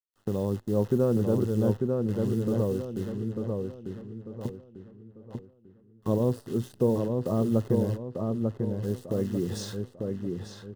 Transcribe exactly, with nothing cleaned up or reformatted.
لو كده نتقابل لو كده نتقابل تلاتة وعشرين تلاتة وعشرين خلاص قشطة. خلاص أقابلك هنا أقابلك هنا قشطة يا جيش قشطة يا جيش.